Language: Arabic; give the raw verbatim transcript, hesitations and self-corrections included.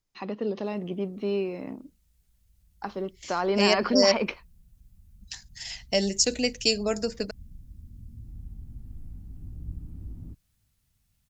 الحاجات اللي طلعت جديد دي قفلت هي علينا كل حاجة. الشوكليت كيك برضو بتبقى